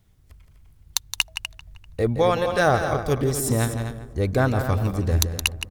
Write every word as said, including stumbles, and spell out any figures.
Ebo ne da ɔtɔdo sia yɛ Ghana fa ho dida.